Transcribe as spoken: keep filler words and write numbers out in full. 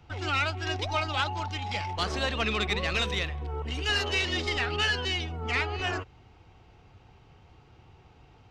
വാക്ക് കൊടുത്തിരിക്കുക. ബസ്സുകാർ പണി മുടക്കിന് ഞങ്ങൾ എന്ത് ചെയ്യാൻ? നിങ്ങൾ എന്ത് ചെയ്യുന്നു? ഞങ്ങൾ എന്ത് ചെയ്യും? ഞങ്ങൾ